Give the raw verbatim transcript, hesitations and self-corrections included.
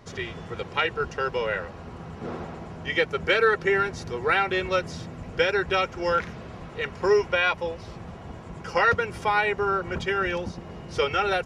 For the Piper Turbo Aero. You get the better appearance, the round inlets, better ductwork, improved baffles, carbon fiber materials, so none of that